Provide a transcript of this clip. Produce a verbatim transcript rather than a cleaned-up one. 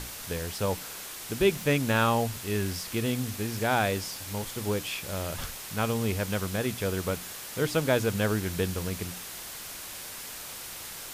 there. So the big thing now is getting these guys, most of which uh, not only have never met each other, but there are some guys that have never even been to Lincoln